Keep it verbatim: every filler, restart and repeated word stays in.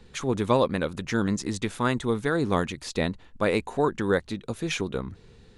Actual development of the Germans is defined to a very large extent by a court-directed officialdom.